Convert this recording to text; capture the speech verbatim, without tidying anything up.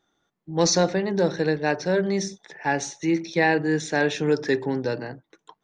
مسافرین داخل قطار نیز تصدیق کرده سرشون رو تکون دادند.